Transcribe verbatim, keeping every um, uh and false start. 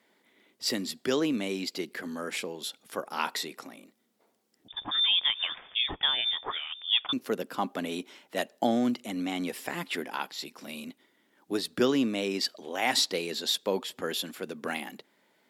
since Billy Mays did commercials for OxyClean. For the company that owned and manufactured OxyClean was Billy Mays' last day as a spokesperson for the brand.